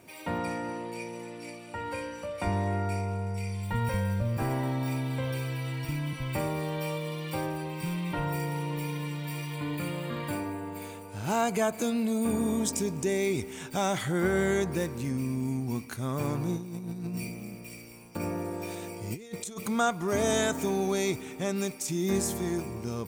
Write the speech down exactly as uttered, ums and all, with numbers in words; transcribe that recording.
I got the news today. I heard that you were coming. It took my breath away and the tears filled up